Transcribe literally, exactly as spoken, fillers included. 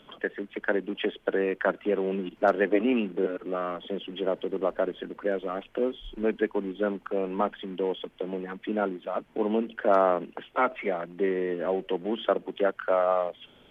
intersecție care duce spre cartierul Unii. Dar revenind la sensul giratoriu la care se lucrează astăzi, noi preconizăm că în maxim două săptămâni am finalizat, urmând ca stația de autobuz ar putea ca